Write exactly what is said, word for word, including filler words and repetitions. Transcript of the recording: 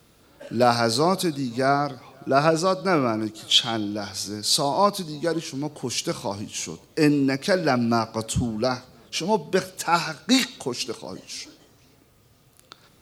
لحظات دیگر، لحظات نمی‌معنی که چند لحظه، ساعات دیگری شما کشته خواهید شد. انک لمقتوله، شما به تحقیق کشته خواهید شد.